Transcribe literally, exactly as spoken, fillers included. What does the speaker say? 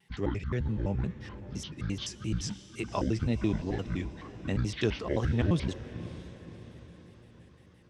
right here in the moment. He's, he's, he's, he, all he's gonna do is love you, and he's just, all he knows is